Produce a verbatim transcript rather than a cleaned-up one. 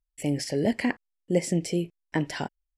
things to look at, listen to, and touch.